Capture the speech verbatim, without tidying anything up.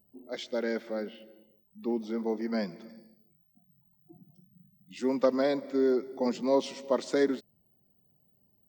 as tarefas do desenvolvimento. Juntamente com os nossos parceiros